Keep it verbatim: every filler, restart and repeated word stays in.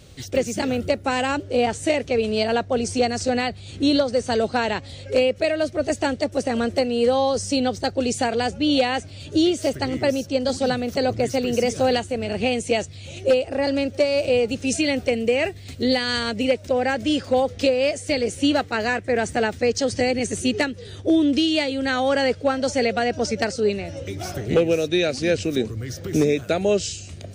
precisamente para eh, hacer que viniera la Policía Nacional y los desalojara. Eh, pero los protestantes pues se han mantenido sin obstaculizar las vías y se están permitiendo solamente lo que es el ingreso de las emergencias. Eh, realmente eh, difícil entender. La directora dijo que se les iba a pagar, pero hasta la fecha ustedes necesitan un día y una hora de cuándo se les va a depositar su dinero. Muy buenos días, así es, Zuli. Necesitamos